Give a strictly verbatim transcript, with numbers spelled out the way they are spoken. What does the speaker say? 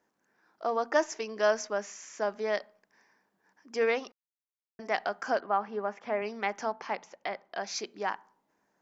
A worker's fingers were severed during that occurred while he was carrying metal pipes at a shipyard.